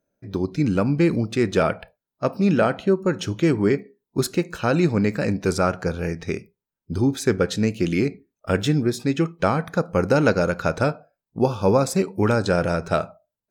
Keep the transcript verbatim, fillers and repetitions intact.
दो तीन लंबे ऊंचे जाट अपनी लाठियों पर झुके हुए उसके खाली होने का इंतजार कर रहे थे। धूप से बचने के लिए अर्जुन विस ने जो टाट का पर्दा लगा रखा था वह हवा से उड़ा जा रहा था।